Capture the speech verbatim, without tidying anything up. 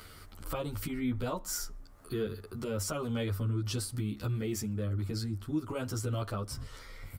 Fighting Fury belt, uh, the Starling Megaphone would just be amazing there, because it would grant us the knockout.